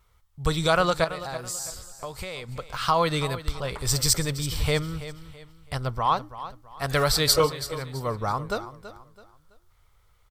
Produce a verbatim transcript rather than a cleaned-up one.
But you gotta look at it as, okay, but how are they gonna play? Is it just gonna be him and LeBron, and the rest of the team is gonna move around them?